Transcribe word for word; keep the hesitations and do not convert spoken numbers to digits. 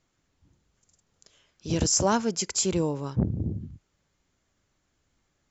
ярослава дегтярева